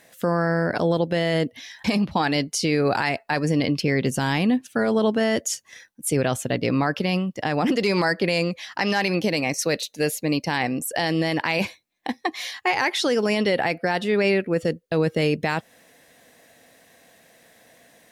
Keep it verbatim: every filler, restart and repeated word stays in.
for a little bit. I wanted to, I, I was in interior design for a little bit. Let's see, what else did I do? Marketing. I wanted to do marketing. I'm not even kidding. I switched this many times. And then I, I actually landed, I graduated with a, with a bachelor's